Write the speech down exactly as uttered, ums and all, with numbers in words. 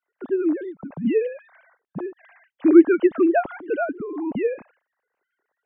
예. 돌격이 성장하더라도 예.